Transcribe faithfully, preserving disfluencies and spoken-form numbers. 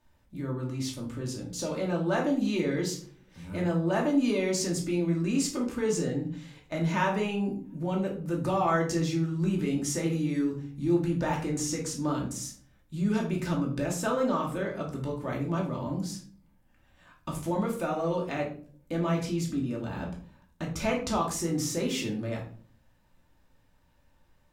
you're released from prison. So in eleven years, yeah. in eleven years since being released from prison and having one of the guards as you're leaving say to you, you'll be back in six months, you have become a best-selling author of the book Righting My Wrongs, a former fellow at M I T's Media Lab, a TED Talk sensation, man.